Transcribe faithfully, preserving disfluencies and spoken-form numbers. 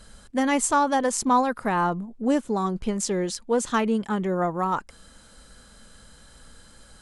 Then I saw that a smaller crab with long pincers was hiding under a rock.